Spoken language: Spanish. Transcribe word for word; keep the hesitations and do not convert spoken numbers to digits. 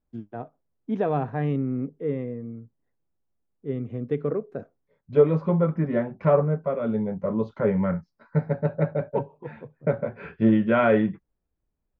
La- y la baja en, en, en gente corrupta. Yo los convertiría en carne para alimentar los caimanes. Y ya ahí